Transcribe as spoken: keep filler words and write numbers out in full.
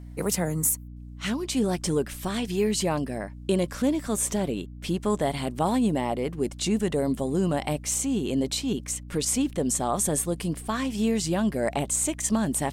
It returns. How would you like to look five years younger? In a clinical study, people that had volume added with Juvederm Voluma X C in the cheeks perceived themselves as looking five years younger at six months after